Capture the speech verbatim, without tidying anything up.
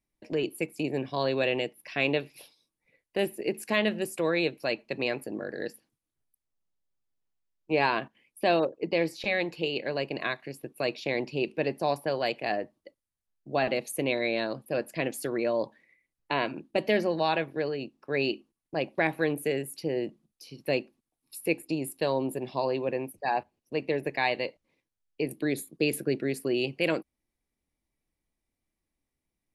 late sixties in Hollywood, and it's kind of this it's kind of the story of like the Manson murders. Yeah. So there's Sharon Tate, or like an actress that's like Sharon Tate, but it's also like a what if scenario. So it's kind of surreal. Um, but there's a lot of really great like references to to like sixties films and Hollywood and stuff. Like there's a guy that is Bruce, basically Bruce Lee. They don't